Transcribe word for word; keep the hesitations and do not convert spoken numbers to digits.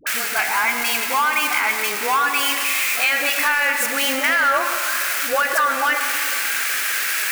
was like adenine, guanine, adenine, guanine, and because we know what's on what